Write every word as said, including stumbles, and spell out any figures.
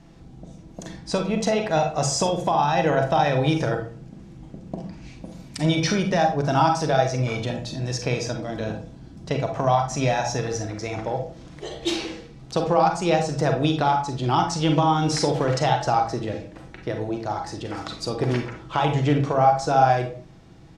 So if you take a, a sulfide or a thioether and you treat that with an oxidizing agent, in this case I'm going to take a peroxy acid as an example. So peroxy acids have weak oxygen-oxygen bonds. Sulfur attacks oxygen if you have a weak oxygen oxygen. So it could be hydrogen peroxide,